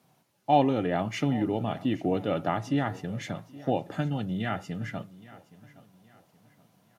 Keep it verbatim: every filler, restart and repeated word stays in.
奥勒良生于罗马帝国的达西亚行省或潘诺尼亚行省。